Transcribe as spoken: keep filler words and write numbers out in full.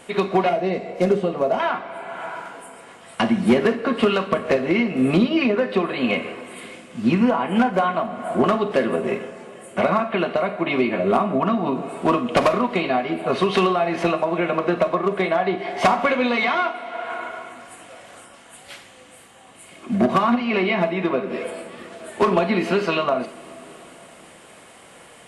கூடாது என்று சொல்வதா? அது எதற்கு சொல்லப்பட்டது? நீங்க எதை சொல்றீங்க? இது அன்னதானம், உணவு தருவது. தர்காக்களை தரக்கூடியவைகள் எல்லாம் உணவு. ஒரு தபர்ருக்கை நாடி ரசூல் ஸல்லல்லாஹு அலைஹி வஸல்லம் அவர்களிடமிருந்து தபர்ருக்கை நாடி சாப்பிடவில்லையா? புகாரியிலேயே ஹதீஸ் வருது. ஒரு மஜ்லிஸ்ல ஸல்லல்லாஹு அலைஹி